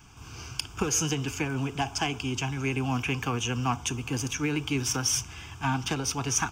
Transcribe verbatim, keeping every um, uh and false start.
persons interfering with that tide gauge, and we really want to encourage them not to, because it really gives us, um, tell us what is happening.